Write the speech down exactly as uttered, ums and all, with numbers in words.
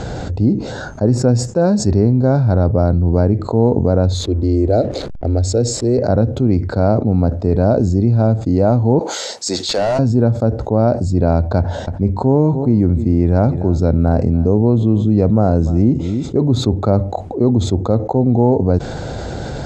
hari saa sita zirenga hari abantu bariko barasudira amasase araturika mu matera ziri hafi yaho zica zirafatwa ziraka niko kwiyumvira kuzana indobo zuzuye amazi yo gusuka yo gusuka ko ngo